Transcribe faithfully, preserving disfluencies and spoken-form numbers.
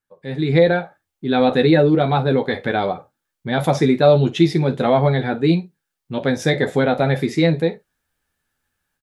es ligera y la batería dura más de lo que esperaba. Me ha facilitado muchísimo el trabajo en el jardín. No pensé que fuera tan eficiente.